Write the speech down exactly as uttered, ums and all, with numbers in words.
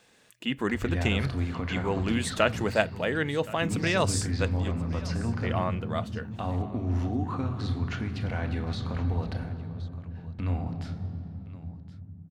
keep rooting for the team. You will lose touch with that player, and you'll find somebody else that you'll stay on the roster. А у вухах звучить радіо скорбота. Нот.